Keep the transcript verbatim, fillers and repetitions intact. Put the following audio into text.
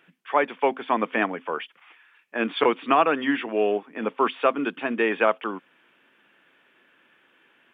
tried to focus on the family first. And so it's not unusual in the first seven to ten days after